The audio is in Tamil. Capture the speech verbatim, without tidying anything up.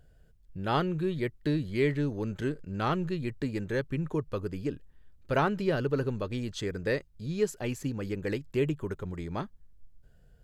நான்கு எட்டு ஏழு ஒன்று நான்கு எட்டு என்ற பின்கோட் பகுதியில் பிராந்திய அலுவலகம் வகையைச் சேர்ந்த இஎஸ்ஐஸி மையங்களை தேடிக்கொடுக்க முடியுமா?